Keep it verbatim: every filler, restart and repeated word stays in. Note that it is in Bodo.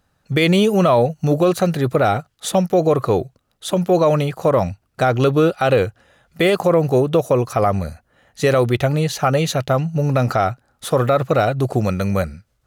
बेनि उनाव मुगल सान्थ्रिफोरा समपगड़खौ (सामपगावनि खरं) गाग्लोबो आरो बे खरंखौ दख'ल खालामो, जेराव बिथांनि सानै-साथाम मुंदांखा सरदारफोरा दुखु मोनदोंमोन।